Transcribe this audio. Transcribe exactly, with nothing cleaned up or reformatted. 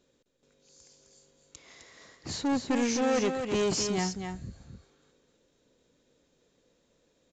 супер жорик песня